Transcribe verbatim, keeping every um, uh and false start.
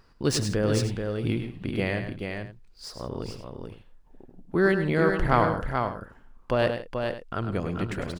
Listen, Listen Billy, Listen, Billy, you began, began slowly, slowly. We're in, We're your in power, your power, but but I'm, I'm going, going to trust